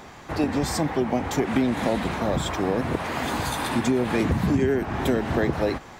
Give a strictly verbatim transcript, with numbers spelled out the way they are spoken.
They just simply went to it being called the Cross Tour. You do have a clear third brake light.